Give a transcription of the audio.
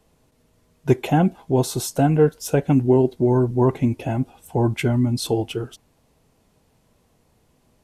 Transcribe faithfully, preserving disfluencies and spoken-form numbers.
The camp was a standard Second World War working camp for German soldiers.